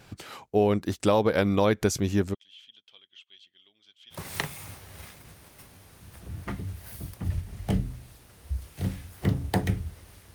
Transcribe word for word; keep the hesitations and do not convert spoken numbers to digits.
Und ich glaube erneut, dass mir hier wirklich viele tolle Gespräche gelungen sind. Viele